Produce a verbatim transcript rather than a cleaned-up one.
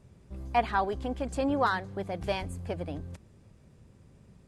at how we can continue on with advanced pivoting.